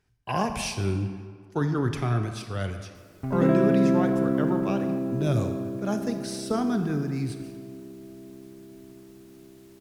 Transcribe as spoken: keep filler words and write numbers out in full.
option for your retirement strategy. Are annuities right for everybody? No. But I think some annuities